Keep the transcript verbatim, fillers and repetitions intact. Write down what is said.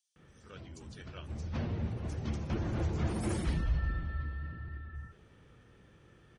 رادیو تهران.